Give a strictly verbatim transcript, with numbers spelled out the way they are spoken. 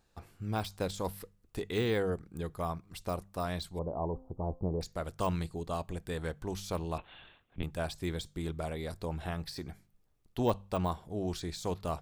Masters of the Air, joka starttaa ensi vuoden alussa kahdeskymmenesneljäs päivä tammikuuta Apple T V Plusalla, niin tämä Steven Spielberg ja Tom Hanksin tuottama uusi sota